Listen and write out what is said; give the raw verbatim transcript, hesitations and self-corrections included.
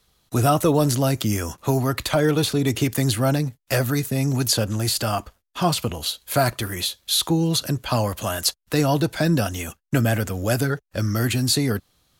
Without the ones like you, who work tirelessly to keep things running, everything would suddenly stop. Hospitals, factories, schools, and power plants, they all depend on you. No matter the weather, emergency, or